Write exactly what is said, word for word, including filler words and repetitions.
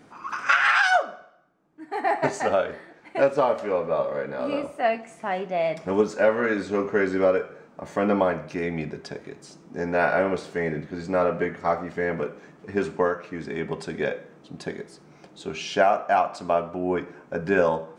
So that's how I feel about it right now. He's though. so excited. And whatever is so crazy about it, a friend of mine gave me the tickets, and that I almost fainted because he's not a big hockey fan, but his work, he was able to get some tickets. So shout out to my boy Adil